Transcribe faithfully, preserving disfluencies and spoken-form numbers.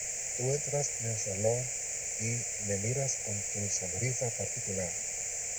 Tú entras en el salón y me miras con tu sonrisa particular.